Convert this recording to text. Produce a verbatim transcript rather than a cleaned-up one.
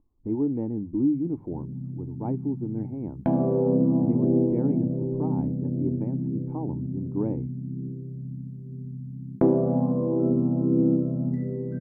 They were men in blue uniforms with rifles in their hands, and they were staring in surprise at the advancing columns in gray.